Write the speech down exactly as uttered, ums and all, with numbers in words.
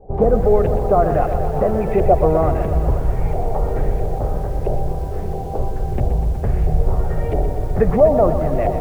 Get aboard and start it up. Then we pick up Arana. The glow node's in there.